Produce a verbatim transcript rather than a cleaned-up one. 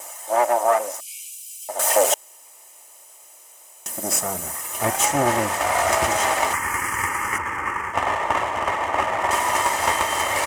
You're the one for the place. For this honor. I truly appreciate it.